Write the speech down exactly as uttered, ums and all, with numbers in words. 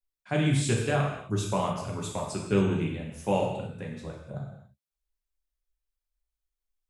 How do you sift out response and responsibility and fault and things like that?